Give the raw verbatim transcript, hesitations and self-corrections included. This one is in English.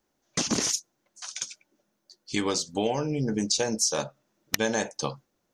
He was born in Vicenza, Veneto.